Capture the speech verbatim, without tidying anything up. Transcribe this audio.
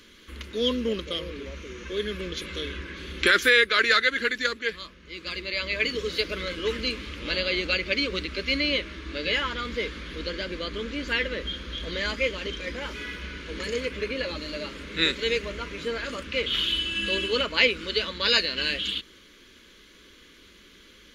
कौन ढूंढता है? कोई नहीं ढूंढ सकता है। कैसे? एक गाड़ी आगे भी खड़ी थी आपके? हाँ, एक गाड़ी मेरे आगे खड़ी थी, उस चक्कर में रोक दी। मैंने कहा ये गाड़ी खड़ी है, कोई दिक्कत ही नहीं है। मैं गया आराम से, उधर जाके बाथरूम थी साइड में, और मैं आके गाड़ी बैठा और मैंने ये खिड़की लगाने लगा। उतने में एक बंदा पीछे आया भाग के, तो उसने बोला भाई मुझे अम्बाला जाना है।